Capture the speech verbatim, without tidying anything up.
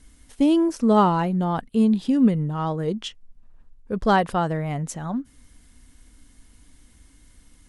"Things lie not in human knowledge," replied Father Anselm.